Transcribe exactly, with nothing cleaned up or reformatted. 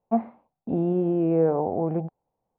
и у людей